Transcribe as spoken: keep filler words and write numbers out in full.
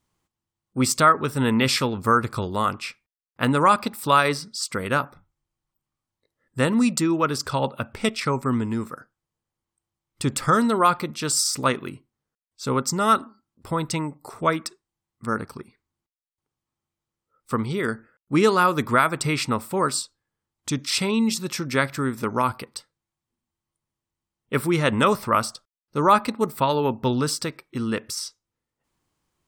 We start with an initial vertical launch, and the rocket flies straight up. Then we do what is called a pitch-over maneuver, to turn the rocket just slightly, so it's not pointing quite vertically. From here, we allow the gravitational force to change the trajectory of the rocket. If we had no thrust, the rocket would follow a ballistic ellipse,